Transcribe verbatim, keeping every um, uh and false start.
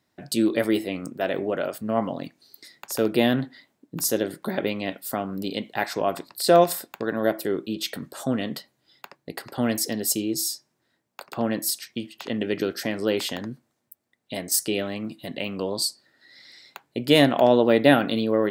do everything that it would have normally. So again, instead of grabbing it from the actual object itself, we're going to grab through each component, the components indices, components, each individual translation, and scaling and angles. Again, all the way down, anywhere